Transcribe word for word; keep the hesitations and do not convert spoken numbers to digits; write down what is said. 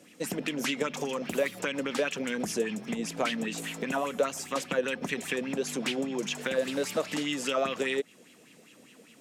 Ist mit dem Siegerthron, Black, deine Bewertungen sind mies peinlich. Genau das, was bei Leuten fehlt, findest du gut. Wenn es nach dieser Regel